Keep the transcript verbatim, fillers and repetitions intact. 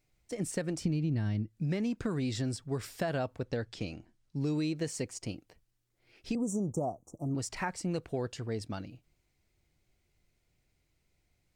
In seventeen eighty-nine, many Parisians were fed up with their king, Louis the sixteenth. He was in debt and was taxing the poor to raise money.